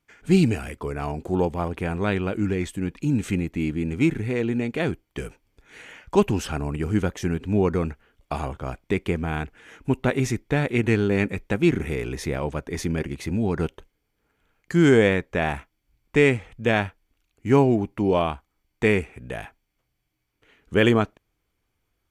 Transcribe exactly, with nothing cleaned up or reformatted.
Viime aikoina on kulovalkean lailla yleistynyt infinitiivin virheellinen käyttö. Kotushan on jo hyväksynyt muodon alkaa tekemään, mutta esittää edelleen, että virheellisiä ovat esimerkiksi muodot kyetä, tehdä, joutua, tehdä. Velimat,